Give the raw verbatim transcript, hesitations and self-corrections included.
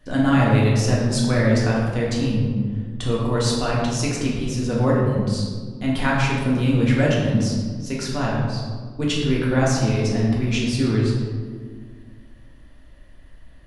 annihilated seven squares out of thirteen, took or spiked sixty pieces of ordnance, and captured from the English regiments six flags, which three cuirassiers and three chasseurs